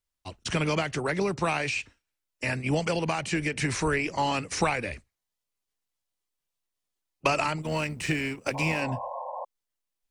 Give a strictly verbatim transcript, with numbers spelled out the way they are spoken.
It's going to go back to regular price, and you won't be able to buy two, get two free on Friday. But I'm going to, again,